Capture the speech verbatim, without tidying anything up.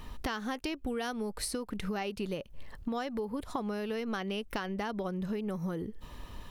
তাহাঁতে পূৰা মুখ চুখ ধুৱাই দিলে মই বহুত সময়লৈ মানে কান্দা বন্ধই নহ'ল।